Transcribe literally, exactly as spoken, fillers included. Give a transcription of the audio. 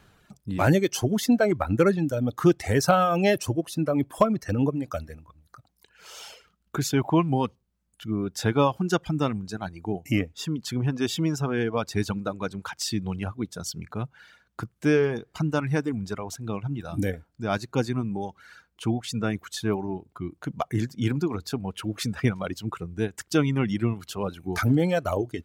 예. 만약에 조국 신당이 만들어진다면 그 대상에 조국 신당이 포함이 되는 겁니까? 안 되는 겁니까? 글쎄요. 그건 뭐 그 제가 혼자 판단할 문제는 아니고 예. 시민, 지금 현재 시민사회와 제 정당과 좀 같이 논의하고 있지 않습니까? 그때 판단을 해야 될 문제라고 생각을 합니다. 네. 근데 아직까지는 뭐 조국 신당이 구체적으로 그, 그 이름도 그렇죠. 뭐 조국 신당이라는 말이 좀 그런데 특정인을 이름을 붙여가지고 당명에 나오겠죠.